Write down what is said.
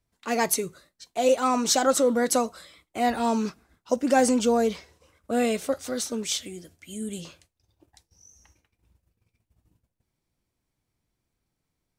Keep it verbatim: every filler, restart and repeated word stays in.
I got two. Hey, um, shout out to Roberto, and um, hope you guys enjoyed. Wait, wait, first, first let me show you the beauty.